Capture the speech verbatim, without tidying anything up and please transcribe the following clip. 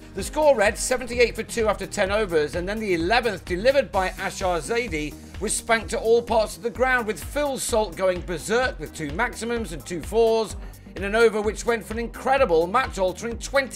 The score read seventy-eight for two after ten overs, and then the eleventh, delivered by Ashar Zaidi, was spanked to all parts of the ground, with Phil Salt going berserk with two maximums and two fours in an over which went for an incredible match-altering twenty.